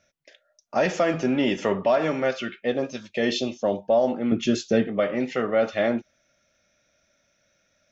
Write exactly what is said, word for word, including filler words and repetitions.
I find the need for biometric identification from palm images taken by infrared hand